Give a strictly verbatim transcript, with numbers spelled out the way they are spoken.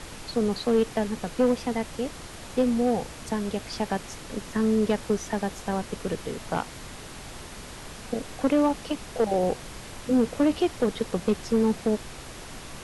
そのそういったなんか描写だけでも残虐さが残虐さが伝わってくるというか、これは結構、うん、これ結構ちょっと別の方